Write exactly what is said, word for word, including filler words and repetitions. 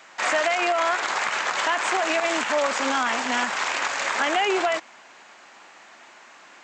So there you are. That's what you're in for tonight. Now, I know you won't